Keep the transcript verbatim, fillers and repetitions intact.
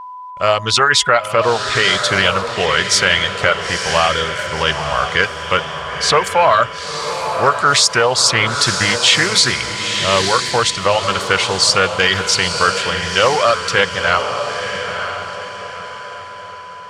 Uh, Missouri scrapped federal pay to the unemployed, saying it kept people out of the labor market. But so far, workers still seem to be choosy. Uh, workforce development officials said they had seen virtually no uptick in out